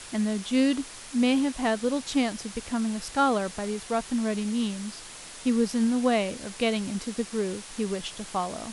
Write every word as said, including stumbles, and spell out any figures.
and though Jude may have had little chance of becoming a scholar by these rough and ready means, he was in the way of getting into the groove he wished to follow.